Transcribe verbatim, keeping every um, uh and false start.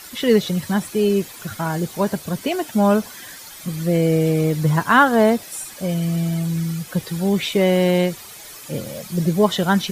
שלי זה שנכנסתי ככה לקרוא את הפרטים אתמול, ובהארץ כתבו שבדיווח שרן